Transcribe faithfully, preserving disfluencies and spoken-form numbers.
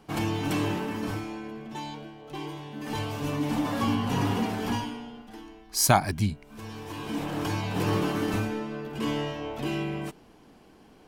سعدی